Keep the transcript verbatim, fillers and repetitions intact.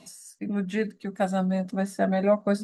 iludido que o casamento vai ser a melhor coisa